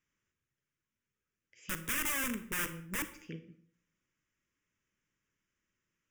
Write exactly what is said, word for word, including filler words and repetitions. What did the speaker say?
Федориан Бой мультфильм.